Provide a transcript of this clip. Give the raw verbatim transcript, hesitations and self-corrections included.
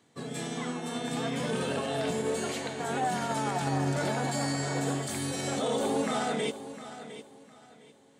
Oh, mommy.